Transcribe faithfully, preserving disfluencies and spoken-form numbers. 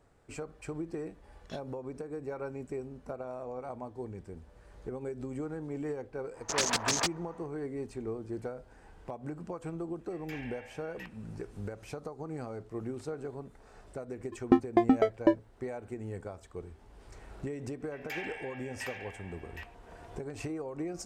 সব ছবিতে ববিতাকে যারা নিতেন তারা আবার আমাকেও নিতেন এবং এই দুজনে মিলে একটা একটা ডিউটির মতো হয়ে গিয়েছিল, যেটা পাবলিক পছন্দ করতো এবং ব্যবসা ব্যবসা তখনই হয় প্রডিউসার যখন তাদেরকে ছবিতে নিয়ে একটা পেয়ারকে নিয়ে কাজ করে, যে যে পেয়ারটাকে অডিয়েন্সরা পছন্দ করে। দেখেন সেই অডিয়েন্স